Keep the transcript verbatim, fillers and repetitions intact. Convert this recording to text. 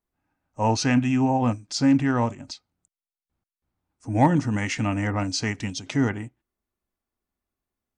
Oh, same to you all and same to your audience. For more information on airline safety and security,